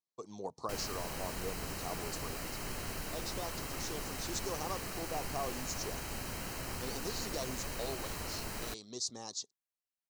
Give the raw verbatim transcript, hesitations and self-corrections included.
putting more pressure on, on them than the Cowboys were able to. X factor for San Francisco. How about the fullback Kyle Juszczyk? And, and this is a guy who's always a mismatch